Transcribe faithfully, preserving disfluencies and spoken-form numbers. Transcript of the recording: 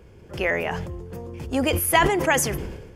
area. You get seven pressure